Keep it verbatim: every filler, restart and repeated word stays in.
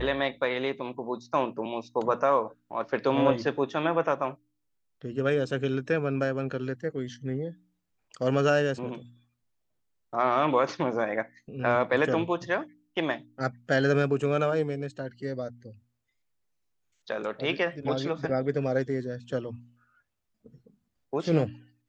पहले मैं एक पहेली तुमको पूछता हूँ, तुम उसको बताओ, और फिर तुम हाँ भाई। मुझसे पूछो, मैं बताता हूँ। ठीक है भाई, ऐसा खेल लेते हैं, वन बाय वन कर लेते हैं, कोई इशू नहीं है। और मजा आएगा इसमें तो। हम्म, हाँ हाँ, बहुत मजा आएगा। अ, हम्म, पहले तुम चलो। पूछ रहे हो कि मैं? आप पहले तो मैं पूछूंगा ना भाई, मैंने स्टार्ट किया है बात तो। चलो अभी ठीक है, पूछ दिमाग लो फिर। दिमाग भी तुम्हारा ही तेज है, चलो। पूछ सुनो। लो।